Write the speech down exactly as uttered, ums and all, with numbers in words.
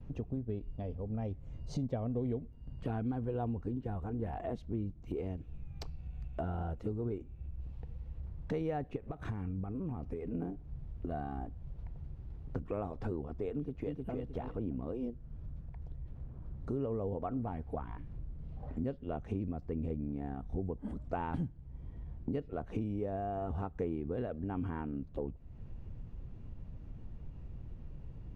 cho quý vị ngày hôm nay. Xin chào anh Đỗ Dũng. Chào anh Mai Việt Long và kính chào khán giả ét bê tê en. À, thưa quý vị, cái uh, chuyện Bắc Hàn bắn hỏa tiễn uh, là thực ra là họ thử hỏa tiễn, cái chuyện cái chuyện chả có gì mới hết. Cứ lâu lâu họ bắn vài quả, nhất là khi mà tình hình uh, khu vực phức tạp, nhất là khi uh, Hoa Kỳ với lại Nam Hàn tổ